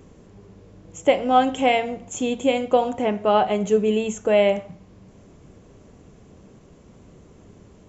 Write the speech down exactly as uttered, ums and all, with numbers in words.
Stagmont Camp Qi Tian Gong Temple and Jubilee Square